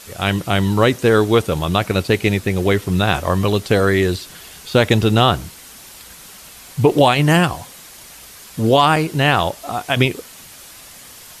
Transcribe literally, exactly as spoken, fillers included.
I'm I'm right there with them. I'm not going to take anything away from that. Our military is second to none. But why now? Why now? I mean,